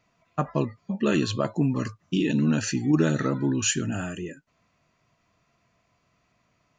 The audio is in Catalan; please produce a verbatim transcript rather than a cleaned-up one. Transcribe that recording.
Va pel poble i es va convertir en una figura revolucionària.